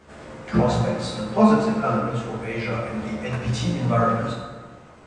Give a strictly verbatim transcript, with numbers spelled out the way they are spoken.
prospects, the positive elements for Asia in the N P T environment